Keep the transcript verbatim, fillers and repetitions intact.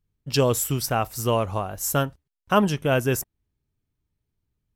جاسوس افزارها هستن. همونجور که از اسم